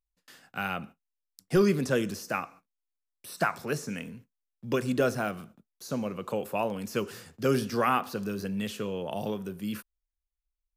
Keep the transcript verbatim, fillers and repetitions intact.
Um, he'll even tell you to stop, stop listening, but he does have somewhat of a cult following. So those drops of those initial, all of the V